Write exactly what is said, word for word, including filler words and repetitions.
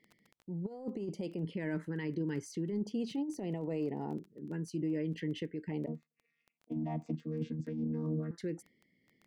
will be taken care of when I do my student teaching. So in a way, you know, once you do your internship, you kind of in that situation, so you know what to expect.